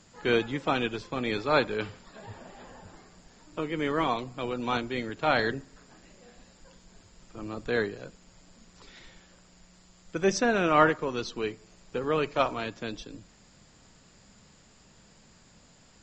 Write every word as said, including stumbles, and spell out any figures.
Good. You find it as funny as I do. Don't get me wrong. I wouldn't mind being retired. But I'm not there yet. But they sent an article this week that really caught my attention.